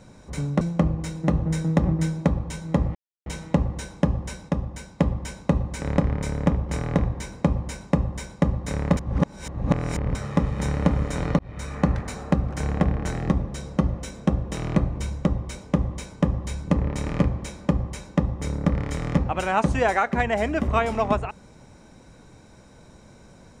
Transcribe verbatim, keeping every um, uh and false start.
Aber dann hast du ja gar keine Hände frei, um noch was